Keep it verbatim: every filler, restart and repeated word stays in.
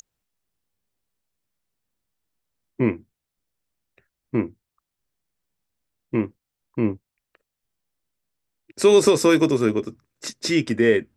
うん、うん、うん、うん。そうそう、そういうこと、そういうこと。ち、地域で